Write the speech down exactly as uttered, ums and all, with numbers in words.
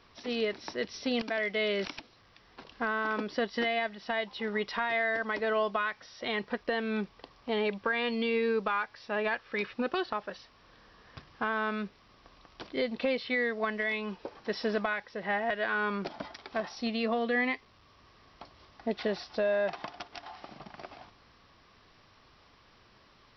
see, it's it's seen better days. Um, so today I've decided to retire my good old box and put them in a brand new box I got free from the post office. Um, in case you're wondering, this is a box that had um, a C D holder in it. It just uh,